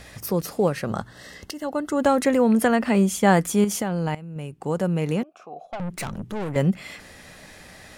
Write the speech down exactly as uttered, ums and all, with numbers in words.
做错什么。这条关注到这里，我们再来看一下接下来美国的美联储换掌舵人。